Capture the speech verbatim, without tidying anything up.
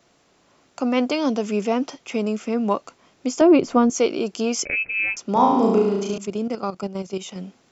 Commenting on the revamped training framework, Mister Ritzwan said it gives more mobility within the organisation.